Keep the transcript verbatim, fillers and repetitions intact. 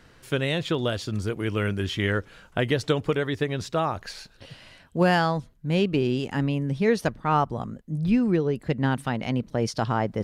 Financial lessons that we learned this year, I guess don't put everything in stocks. Well, maybe. I mean, here's the problem. You really could not find any place to hide this